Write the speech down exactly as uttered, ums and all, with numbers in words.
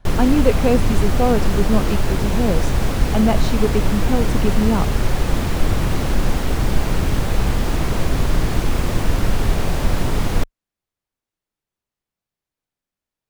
I knew that Kirsty's authority was not equal to hers, and that she would be compelled to give me up.